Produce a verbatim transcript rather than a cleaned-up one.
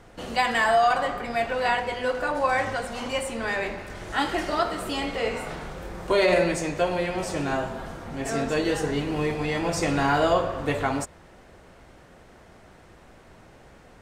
Ganador del primer lugar del Look Award dos mil diecinueve. Ángel, ¿cómo te sientes? Pues me siento muy emocionado. Me siento, Jocelyn, muy, muy emocionado. Dejamos